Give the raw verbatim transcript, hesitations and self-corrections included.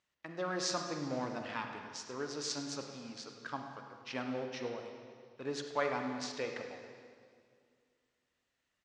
And there is something more than happiness. There is a sense of ease, of comfort, of general joy that is quite unmistakable.